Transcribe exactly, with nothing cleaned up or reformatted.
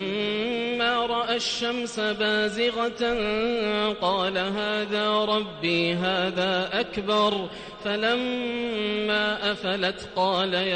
فلما رأى الشمس بازغة قال هذا ربي هذا أكبر فلما أفلت قال